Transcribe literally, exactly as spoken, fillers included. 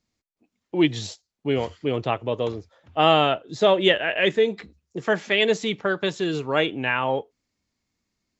we just we won't we won't talk about those. Uh, so yeah, I, I think for fantasy purposes right now,